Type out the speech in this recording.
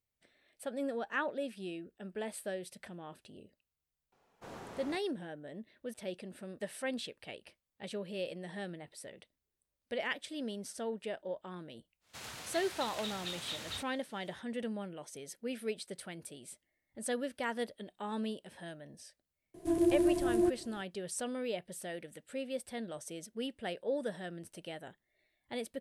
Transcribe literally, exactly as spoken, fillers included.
something that will outlive you and bless those to come after you. The name Hermann was taken from the friendship cake, as you'll hear in the Hermann episode, but it actually means soldier or army. So far on our mission of trying to find one hundred and one losses, we've reached the twenties, and so we've gathered an army of Hermanns. Every time Chris and I do a summary episode of the previous ten losses, we play all the Hermanns together, and it's